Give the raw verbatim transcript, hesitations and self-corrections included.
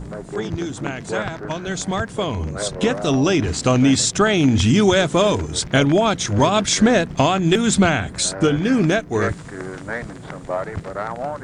Free Newsmax app on their smartphones. Get the latest on these strange U F Os and watch Rob Schmitt on Newsmax, the new network. Naming somebody, but I want